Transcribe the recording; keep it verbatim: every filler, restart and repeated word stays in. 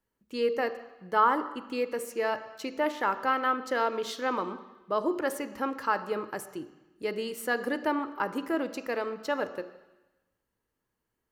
इत्येतत् दाल् इत्येतस्य चितशाकानां च मिश्रमं बहुप्रसिद्धं खाद्यम् अस्ति, यदि सघृतम् अधिकरुचिकरं च वर्तते।